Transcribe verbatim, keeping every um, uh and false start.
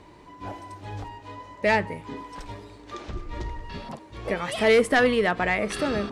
Espérate. Que gastar esta habilidad para esto me...